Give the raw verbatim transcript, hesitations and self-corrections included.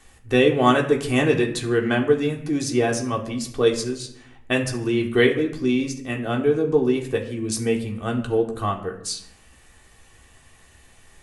They wanted the candidate to remember the enthusiasm of these places and to leave greatly pleased and under the belief that he was making untold converts.